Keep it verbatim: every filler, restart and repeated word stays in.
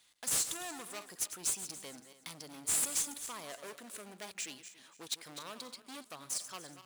A storm of rockets preceded them, and an incessant fire opened from the battery, which commanded the advanced column.